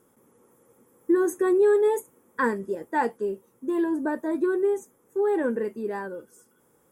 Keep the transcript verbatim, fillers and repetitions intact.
Los cañones antiataque de los batallones fueron retirados.